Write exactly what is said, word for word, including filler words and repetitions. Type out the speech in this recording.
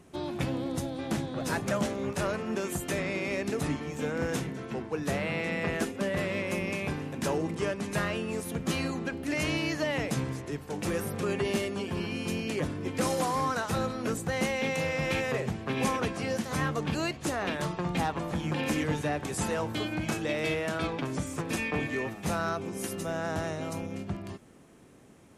But I don't understand the reason for we're laughing. And though you're nice with you, but pleasing, if I whispered in your ear, you don't wanna understand it. You wanna just have a good time, have a few beers, have yourself a few laughs with your father's smile.